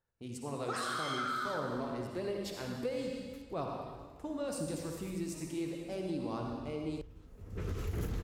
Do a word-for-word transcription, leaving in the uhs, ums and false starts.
He's one of those funny foreign lot is Bilic, and B, well, Paul Merson just refuses to give anyone any